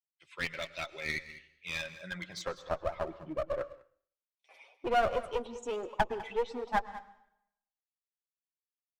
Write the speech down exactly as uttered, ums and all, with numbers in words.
to frame it up that way, and, and then we can start to talk about how we can do that better. You know, it's interesting. I think traditionally talk